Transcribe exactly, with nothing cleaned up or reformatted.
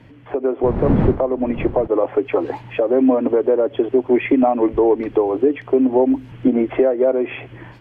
Să dezvoltăm Spitalul Municipal de la Făcele și avem în vedere acest lucru și în anul două mii douăzeci, când vom iniția iarăși